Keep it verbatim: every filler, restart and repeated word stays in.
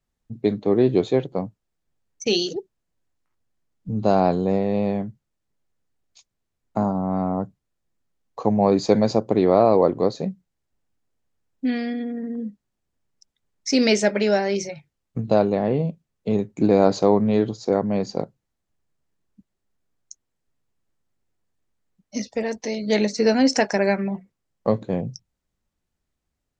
Un pinturillo, ¿cierto? Sí, Dale, a, como dice mesa privada o algo así. mm, sí, mesa privada dice. Dale ahí y le das a unirse a mesa. Espérate, ya le estoy dando y está cargando. Ok.